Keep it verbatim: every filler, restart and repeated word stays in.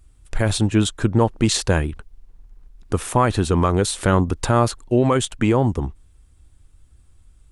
Passengers could not be stayed. The fighters among us found the task almost beyond them.